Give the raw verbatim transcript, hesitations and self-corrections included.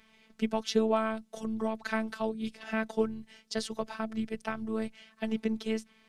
พี่ป๊อกเชื่อว่าคนรอบข้างเขาอีกห้าคนจะสุขภาพดีไปตามด้วยอันนี้เป็นเคส